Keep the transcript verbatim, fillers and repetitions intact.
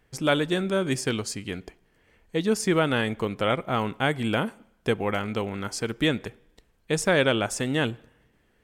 La leyenda dice lo siguiente. Ellos iban a encontrar a un águila devorando una serpiente. Esa era la señal.